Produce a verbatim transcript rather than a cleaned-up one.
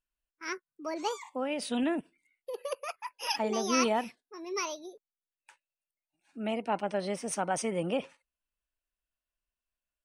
हाँ बोल बे। ओए सुन आई लव यू यार। मम्मी मारेगी। मेरे पापा तो जैसे शाबाशी देंगे।